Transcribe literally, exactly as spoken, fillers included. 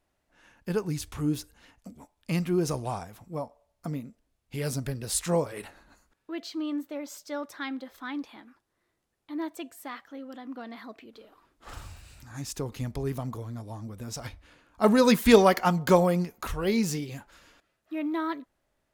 It at least proves Andrew is alive. Well, I mean, he hasn't been destroyed. Which means there's still time to find him. And that's exactly what I'm going to help you do. I still can't believe I'm going along with this. I, I really feel like I'm going crazy. You're not